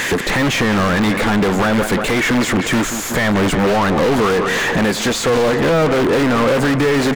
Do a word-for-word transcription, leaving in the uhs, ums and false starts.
of tension or any kind of ramifications from two families warring over it, and it's just sort of like, oh, the, you know, every day is a